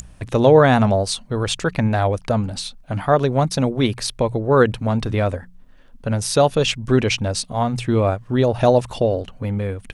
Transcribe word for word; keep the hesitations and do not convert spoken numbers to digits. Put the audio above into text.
Like the lower animals, we were stricken now with dumbness, and hardly once in a week spoke a word one to the other. But in selfish brutishness on through a real hell of cold we moved.